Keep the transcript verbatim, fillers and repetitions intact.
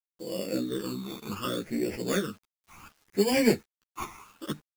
uh, in, the, in the hierarchy as a lighter. It's a lighter.